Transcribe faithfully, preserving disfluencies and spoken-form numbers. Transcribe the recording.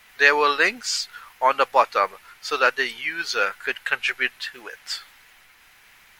There were links on the bottom so that the user could contribute to it.